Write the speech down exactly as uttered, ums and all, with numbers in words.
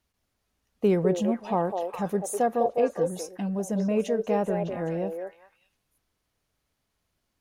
The original park covered several acres and was a major gathering area.